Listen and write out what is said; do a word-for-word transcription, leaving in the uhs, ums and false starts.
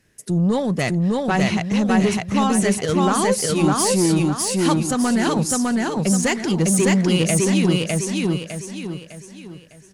to know that, to know by that, having by this process, it allows, it allows you, you to help someone else, someone else, exactly the same way as you, as you, as you, as you.